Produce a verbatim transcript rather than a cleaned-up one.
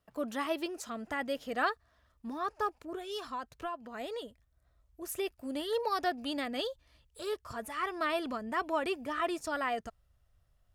को ड्राइभिङ क्षमता देखेर म त पुरै हतप्रभ भएँ नि। उसले कुनै मद्दतबिना नै एक हजार माइलभन्दा बढी गाडी चलायो त!